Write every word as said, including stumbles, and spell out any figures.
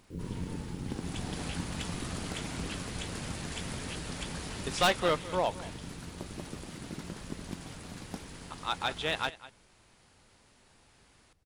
It's like we're a frog. I, I, I, I